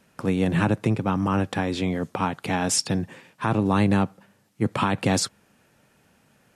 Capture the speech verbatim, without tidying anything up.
and how to think about monetizing your podcast and how to line up your podcast.